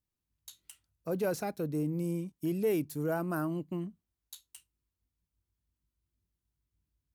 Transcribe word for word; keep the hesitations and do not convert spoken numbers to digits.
Ọjọ́ Sátidé ní ilé ìtura máa ń kún.